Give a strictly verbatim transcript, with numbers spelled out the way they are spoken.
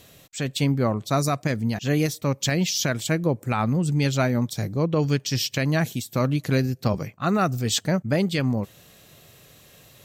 Przedsiębiorca zapewnia, że jest to część szerszego planu zmierzającego do wyczyszczenia historii kredytowej, a nadwyżkę będzie można